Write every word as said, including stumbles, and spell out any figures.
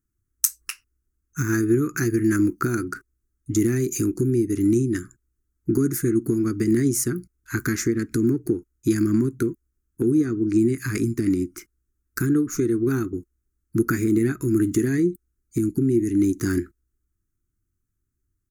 Aha biro abiri na mukaaga Julayi enkumi ibiri niina, Godfrey Rukongwa Benaisa akashwera Tomoko Yamamoto ou yabugiine aha intaneti kandi obushwere bwabo bukahendera omuri Julayi enkumi ibiri n'etaano.